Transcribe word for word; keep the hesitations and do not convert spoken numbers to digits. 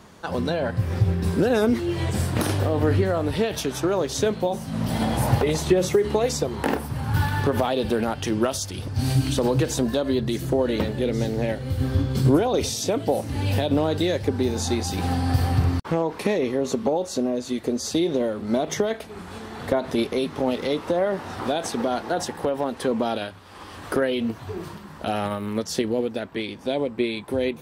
That one there. Then, over here on the hitch, it's really simple. These just replace them, provided they're not too rusty. So we'll get some W D forty and get them in there. Really simple. Had no idea it could be this easy. Okay, here's the bolts, and as you can see, they're metric. Got the eight point eight there. That's about that's equivalent to about a grade. Um, let's see, what would that be? That would be grade